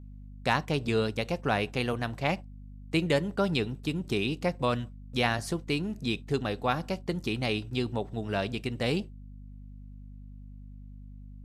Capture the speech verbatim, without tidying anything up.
Cả cây dừa và các loại cây lâu năm khác tiến đến có những chứng chỉ carbon và xúc tiến việc thương mại hóa các tín chỉ này như một nguồn lợi về kinh tế.